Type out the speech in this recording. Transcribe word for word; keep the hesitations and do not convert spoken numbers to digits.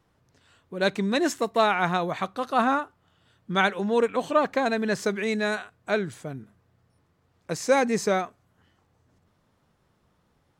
ولكن من استطاعها وحققها مع الأمور الأخرى كان من السبعين ألفا. السادسة